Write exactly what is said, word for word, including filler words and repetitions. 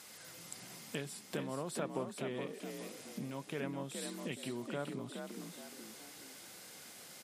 Es temorosa porque no queremos equivocarnos.